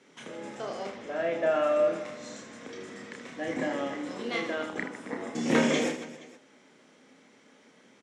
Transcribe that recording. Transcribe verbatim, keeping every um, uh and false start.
Oo. Lie down. Lie down. Lie down.